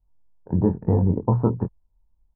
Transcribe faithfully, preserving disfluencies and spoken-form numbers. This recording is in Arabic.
دفء يعني وسط دفء.